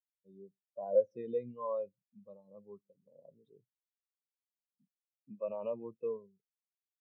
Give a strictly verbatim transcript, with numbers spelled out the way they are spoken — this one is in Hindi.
ये पैरासेलिंग और बनाना बोट करना है यार मुझे। बनाना बोट तो